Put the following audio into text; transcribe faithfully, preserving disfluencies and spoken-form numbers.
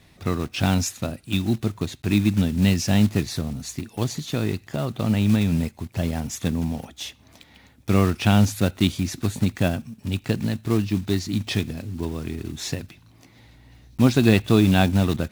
proročanstva i uprkos prividnoj nezainteresovanosti osjećao je kao da ona imaju neku tajanstvenu moć. Proročanstva tih isposnika nikad ne prođu bez ičega, govorio je u sebi. Možda ga je to i nagnalo da